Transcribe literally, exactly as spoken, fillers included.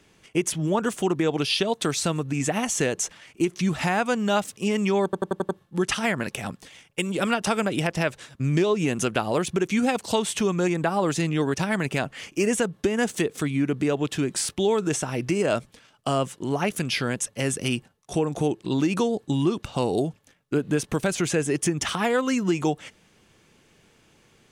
It's wonderful to be able to shelter some of these assets if you have enough in your retirement account. And I'm not talking about you have to have millions of dollars, but if you have close to a million dollars in your retirement account, it is a benefit for you to be able to explore this idea of life insurance as a quote-unquote legal loophole. This professor says it's entirely legal